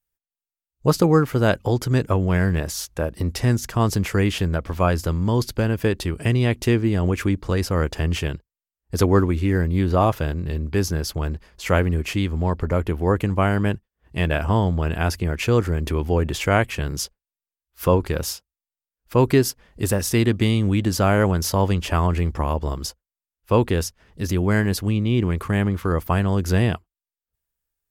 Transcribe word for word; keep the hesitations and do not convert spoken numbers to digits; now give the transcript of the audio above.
What's the word for that ultimate awareness, that intense concentration that provides the most benefit to any activity on which we place our attention? It's a word we hear and use often in business when striving to achieve a more productive work environment, and at home when asking our children to avoid distractions. Focus. Focus is that state of being we desire when solving challenging problems. Focus is the awareness we need when cramming for a final exam.